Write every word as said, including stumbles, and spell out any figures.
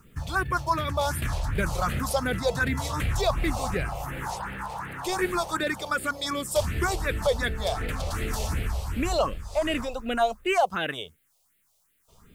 lempar bola emas, dan ratusan hadiah dari Milo tiap minggunya. Kirim logo dari kemasan Milo sebanyak-banyaknya. Milo, energi untuk menang tiap hari.